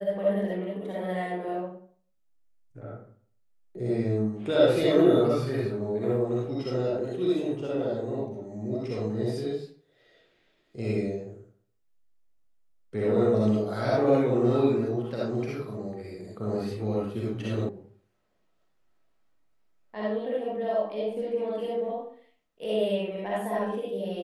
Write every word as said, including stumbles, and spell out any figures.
después no terminé escuchando nada nuevo. Claro. Eh, claro, sí, a mí lo que me pasa es eso, como que no, no escucho nada, estuve sin escuchar nada nuevo por muchos meses, eh, pero bueno, cuando agarro algo nuevo y me gusta mucho, es como que, como decís vos, lo estoy escuchando. A mí, por ejemplo, en este último tiempo eh, me pasa, viste,